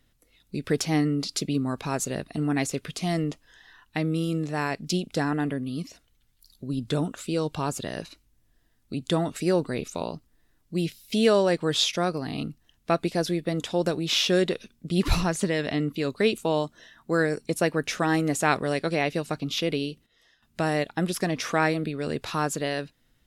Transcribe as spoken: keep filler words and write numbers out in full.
We pretend to be more positive. And when I say pretend, I mean that deep down underneath, we don't feel positive. We don't feel grateful. We feel like we're struggling, but because we've been told that we should be positive and feel grateful, we're, it's like we're trying this out. We're like, okay, I feel fucking shitty, but I'm just going to try and be really positive.